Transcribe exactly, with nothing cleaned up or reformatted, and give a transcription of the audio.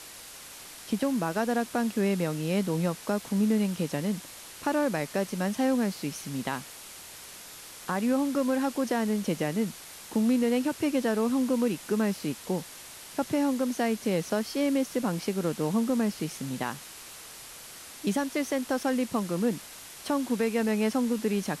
기존 마가다락방 교회 명의의 농협과 국민은행 계좌는 팔월 말까지만 사용할 수 있습니다. 아류 헌금을 하고자 하는 제자는 국민은행 협회 계좌로 헌금을 입금할 수 있고 협회 헌금 사이트에서 씨엠에스 방식으로도 헌금할 수 있습니다. 이삼칠 센터 설립 헌금은 천구백여 명의 성도들이 작